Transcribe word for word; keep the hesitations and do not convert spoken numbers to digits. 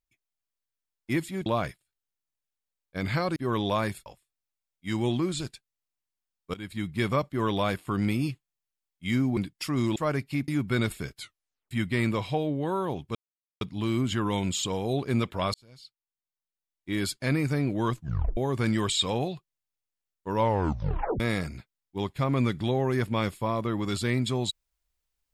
If you life, and how to your life, you will lose it. But if you give up your life for me, you and true try to keep you benefit. If you gain the whole world, but, but lose your own soul in the process, is anything worth more than your soul? For our man will come in the glory of my Father with his angels,